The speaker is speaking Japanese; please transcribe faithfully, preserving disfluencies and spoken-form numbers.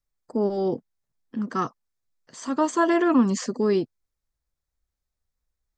こう、なんか、探されるのにすごい